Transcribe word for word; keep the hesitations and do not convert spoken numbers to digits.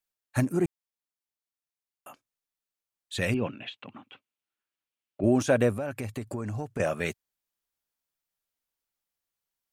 Hän yritti. Se ei onnistunut. Kuun säde välkehti kuin hopea veti.